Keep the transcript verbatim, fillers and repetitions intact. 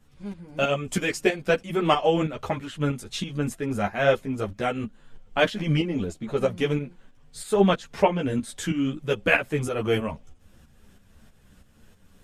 Mm-hmm. um, to the extent that even my own accomplishments, achievements, things I have, things I've done are actually meaningless because mm-hmm. I've given so much prominence to the bad things that are going wrong.